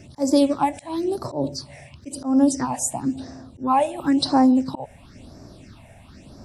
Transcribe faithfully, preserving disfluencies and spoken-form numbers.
As they were untying the colt, its owners asked them, "Why are you untying the colt?"